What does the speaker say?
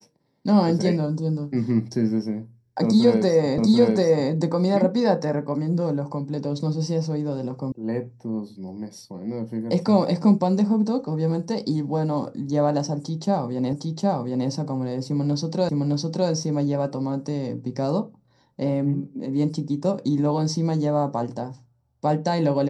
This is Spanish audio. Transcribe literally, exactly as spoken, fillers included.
No, Pues entiendo, ahí. entiendo. Ujú, sí, sí, sí. Aquí yo Entonces, te, aquí yo entonces, te, de comida dime. rápida te recomiendo los completos. No sé si has oído de los completos. Letos, no me suena, Es fíjate. con, es con pan de hot dog, obviamente, y bueno, lleva la salchicha, o viene salchicha, o vienesa, como le decimos nosotros. Decimos nosotros, encima lleva tomate picado, Ujú. em, bien chiquito, y luego encima lleva palta. Palta y luego